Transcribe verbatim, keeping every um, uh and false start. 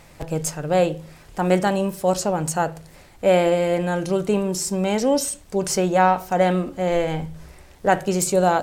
aquest servei. També el tenim força avançat. Eh, en els últims mesos potser ja farem eh, l'adquisició de